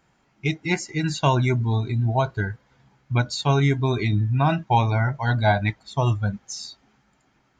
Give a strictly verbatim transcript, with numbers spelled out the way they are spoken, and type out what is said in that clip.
It is insoluble in water, but soluble in nonpolar organic solvents.